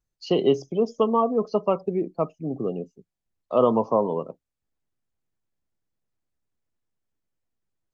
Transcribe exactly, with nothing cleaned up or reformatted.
Şey espresso mu abi yoksa farklı bir kapsül mü kullanıyorsun? Aroma falan olarak.